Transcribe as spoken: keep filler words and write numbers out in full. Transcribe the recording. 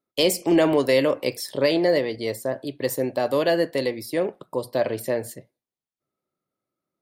Es una modelo ex reina de belleza y presentadora de televisión costarricense.